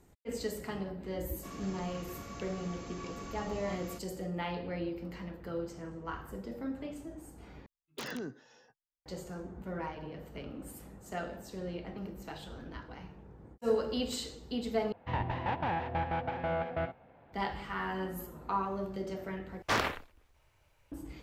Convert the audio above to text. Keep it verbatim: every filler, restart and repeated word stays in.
It's just kind of this nice bringing of people together, and it's just a night where you can kind of go to lots of different places. Just a variety of things. So it's really, I think it's special in that way. So each, each venue that has all of the different participants